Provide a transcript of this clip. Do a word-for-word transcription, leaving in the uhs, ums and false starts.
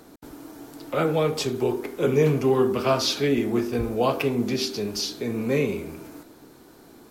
I want to book an indoor brasserie within walking distance in Maine.